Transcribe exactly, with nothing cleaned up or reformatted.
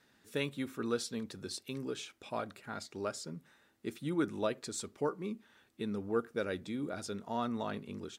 Thank you for listening to this English podcast lesson. If you would like to support me in the work that I do as an online English